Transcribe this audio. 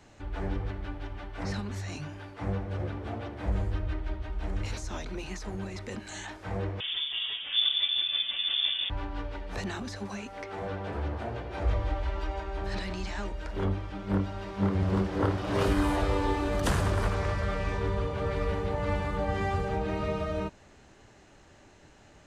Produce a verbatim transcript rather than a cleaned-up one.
Something inside me has always been there. But now it's awake. And I need help.